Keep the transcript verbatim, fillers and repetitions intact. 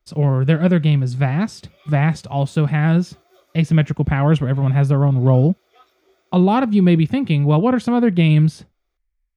or their other game is Vast. Vast also has asymmetrical powers where everyone has their own role. A lot of you may be thinking, well, what are some other games